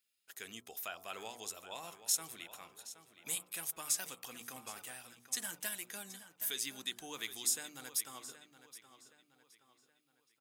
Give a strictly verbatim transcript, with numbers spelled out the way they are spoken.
Reconnu pour faire valoir vos avoirs sans vous les prendre. Mais quand vous pensez à votre premier compte bancaire, tu sais, dans le temps à l'école, vous faisiez vos dépôts avec vos scènes dans la petite enveloppe.